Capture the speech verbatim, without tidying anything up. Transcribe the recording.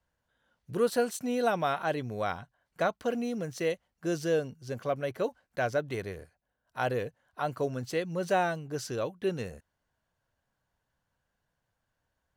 ब्रुसेल्सनि लामा-आरिमुआ गाबफोरनि मोनसे गोजों जोंख्लाबनायखौ दाजाबदेरो आरो आंखौ मोनसे मोजां गोसोआव दोनो।